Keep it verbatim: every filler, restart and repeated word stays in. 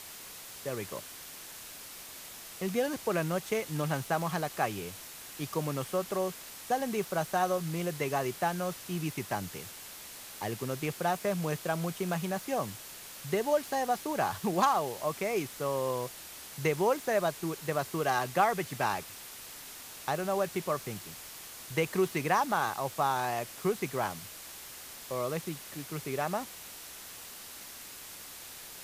There we go. El viernes por la noche nos lanzamos a la calle y como nosotros salen disfrazados miles de gaditanos y visitantes. Algunos disfraces muestran mucha imaginación. De bolsa de basura. Wow, okay, so de bolsa de, batu de basura, garbage bag. I don't know what people are thinking. De crucigrama of a crucigram. Or let's see, crucigrama.